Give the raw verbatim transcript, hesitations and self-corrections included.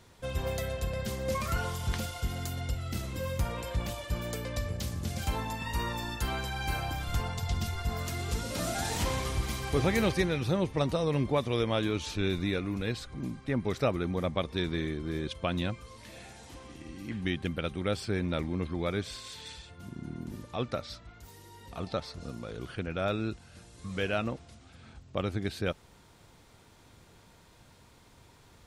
Pues aquí nos tienen, nos hemos plantado en un cuatro de mayo, es eh, día lunes, tiempo estable en buena parte de, de España y, y temperaturas en algunos lugares mm, altas, altas. El general verano parece que sea